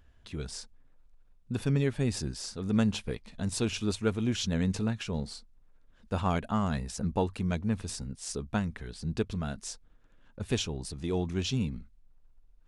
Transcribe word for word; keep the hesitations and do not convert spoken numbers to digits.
The familiar faces of the Menshevik and socialist revolutionary intellectuals, the hard eyes and bulky magnificence of bankers and diplomats, officials of the old regime,